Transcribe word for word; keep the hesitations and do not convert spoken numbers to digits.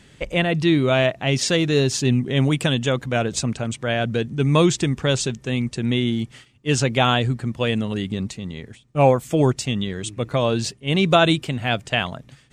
And I do. I, I say this, and, and we kind of joke about it sometimes, Brad, but the most impressive thing to me is a guy who can play in the league in ten years or for ten years, because anybody can have talent.